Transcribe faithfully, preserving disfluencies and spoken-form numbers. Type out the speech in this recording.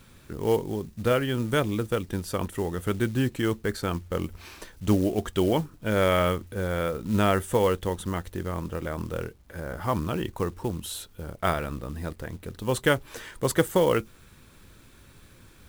Och, och där är ju en väldigt, väldigt intressant fråga, för det dyker ju upp exempel då och då eh, eh, när företag som är aktiva i andra länder eh, hamnar i korruptionsärenden helt enkelt. Och vad ska, vad ska företag